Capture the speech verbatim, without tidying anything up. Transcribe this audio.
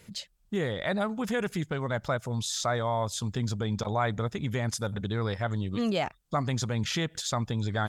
Yeah, and we've heard a few people on our platforms say, oh, some things are being delayed, but I think you've answered that a bit earlier, haven't you? Yeah. Some things are being shipped, some things are going